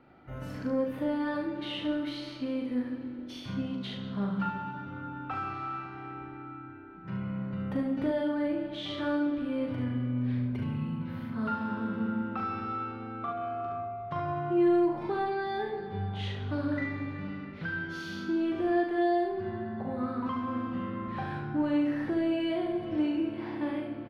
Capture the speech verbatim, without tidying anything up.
坐在俺熟悉的机场，等待未上别的地方，又换了场熄了灯光，为何夜里还